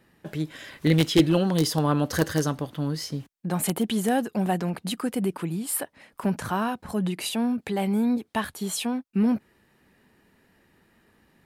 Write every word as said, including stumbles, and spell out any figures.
Puis les métiers de l'ombre, ils sont vraiment très très importants aussi. Dans cet épisode, on va donc du côté des coulisses, contrat, production, planning, partition, montage.